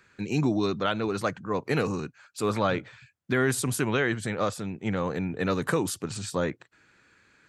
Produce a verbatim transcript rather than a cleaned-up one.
in Inglewood, but I know what it's like to grow up in a hood. So it's like there is some similarities between us and, you know, and, and other coasts, but it's just like